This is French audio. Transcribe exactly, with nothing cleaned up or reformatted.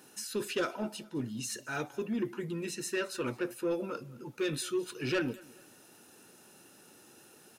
Sophia Antipolis a produit le plugin nécessaire sur la plateforme open source Jalon.